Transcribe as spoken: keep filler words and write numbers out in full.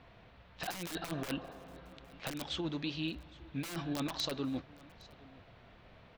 فأما الأول فالمقصود به ما هو مقصد المبتدأ